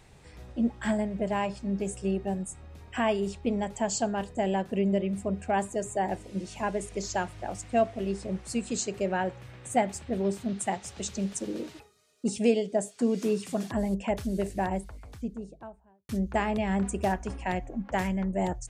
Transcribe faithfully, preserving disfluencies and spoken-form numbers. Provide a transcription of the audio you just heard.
in allen Bereichen des Lebens. Hi, ich bin Natascha Martella, Gründerin von Trust Yourself und ich habe es geschafft, aus körperlicher und psychischer Gewalt selbstbewusst und selbstbestimmt zu leben. Ich will, dass du dich von allen Ketten befreist, die dich aufhalten, deine Einzigartigkeit und deinen Wert